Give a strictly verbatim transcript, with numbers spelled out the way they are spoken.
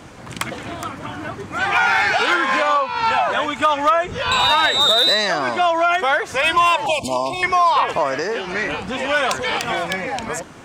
There we go. There we go, Ray. All right. Damn. There we go, Ray. First. Game off. Game off. Oh, it is? Just well.